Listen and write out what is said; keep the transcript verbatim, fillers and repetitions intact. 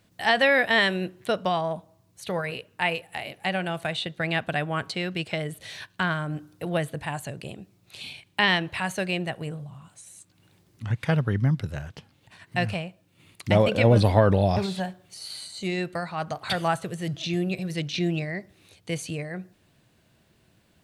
Other um, football story, I, I, I don't know if I should bring up, but I want to because um, it was the Paso game. Um, Paso game that we lost. I kind of remember that. Yeah. Okay. That, I think it was, was a hard loss. It was a super hard, hard loss. It was a junior. He was a junior this year.